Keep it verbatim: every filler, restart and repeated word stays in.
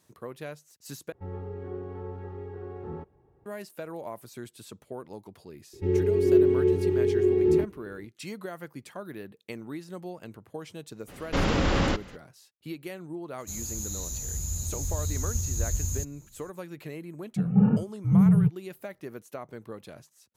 protests, suspend federal officers to support local police. Trudeau said emergency measures will be temporary, geographically targeted, and reasonable and proportionate to the threat to address. He again ruled out using the military. So far, the Emergencies Act has been sort of like the Canadian winter, only moderately effective at stopping protests.